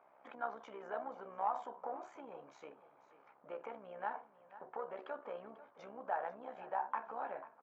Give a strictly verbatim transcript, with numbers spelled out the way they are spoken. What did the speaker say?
que nós utilizamos o nosso consciente determina o poder que eu tenho de mudar a minha vida agora.